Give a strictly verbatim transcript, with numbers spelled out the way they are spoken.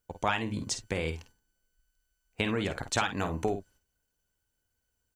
og brændevin tilbage. Henry og kaptajnen ovenpå